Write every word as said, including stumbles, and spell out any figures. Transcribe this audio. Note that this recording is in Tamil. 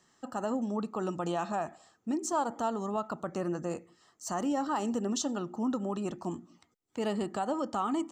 கதவு மூடிக்கொள்ளும்படியாக மின்சாரத்தால் உருவாக்கப்பட்டிருந்தது. சரியாக ஐந்து நிமிஷங்கள் கூண்டு மூடியிருக்கும். பிறகு கதவு தானே